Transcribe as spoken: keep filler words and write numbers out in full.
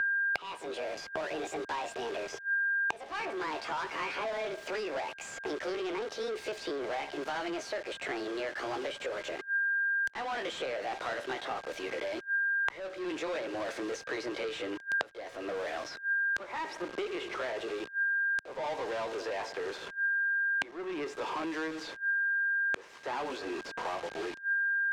passengers, or innocent bystanders. As a part of my talk, I highlighted three wrecks, including a nineteen fifteen wreck involving a circus train near Columbus, Georgia. I wanted to share that part of my talk with you today. I hope you enjoy more from this presentation of Death on the Rails. Perhaps the biggest tragedy of all the rail disasters, it really is the hundreds, the thousands probably,